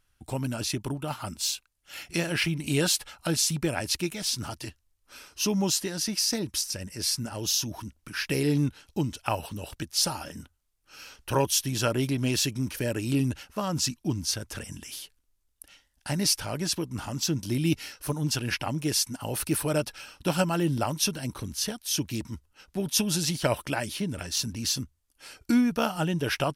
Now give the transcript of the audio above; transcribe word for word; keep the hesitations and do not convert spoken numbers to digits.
kommen als ihr Bruder Hans. Er erschien erst, als sie bereits gegessen hatte. So musste er sich selbst sein Essen aussuchen, bestellen und auch noch bezahlen. Trotz dieser regelmäßigen Querelen waren sie unzertrennlich. Eines Tages wurden Hans und Lilli von unseren Stammgästen aufgefordert, doch einmal in Landshut ein Konzert zu geben, wozu sie sich auch gleich hinreißen ließen. Überall in der Stadt